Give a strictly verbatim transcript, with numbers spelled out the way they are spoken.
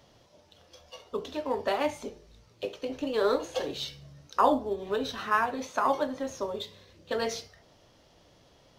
O que que acontece é que tem crianças, algumas raras, salvas exceções, que elas